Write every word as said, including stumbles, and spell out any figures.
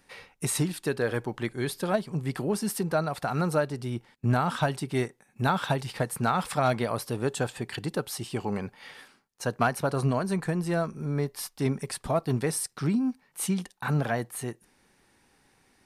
Es hilft ja der Republik Österreich. Und wie groß ist denn dann auf der anderen Seite die nachhaltige Nachhaltigkeitsnachfrage aus der Wirtschaft für Kreditabsicherungen? Seit Mai zweitausendneunzehn können Sie ja mit dem Export Invest Green zielt Anreize